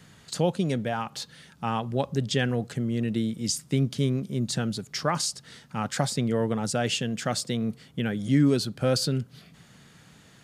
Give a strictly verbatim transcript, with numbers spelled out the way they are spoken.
talking about uh, what the general community is thinking in terms of trust, uh, trusting your organization, trusting, you know, you as a person.